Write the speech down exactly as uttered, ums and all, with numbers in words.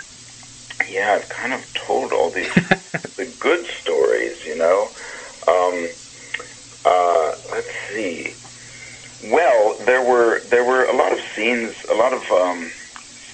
yeah, I've kind of told all these the good stories, you know. Um, uh, let's see. Well, there were there were a lot of scenes, a lot of um,